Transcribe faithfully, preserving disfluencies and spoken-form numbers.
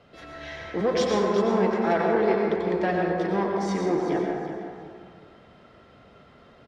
Вот что он думает о роли документального кино сегодня.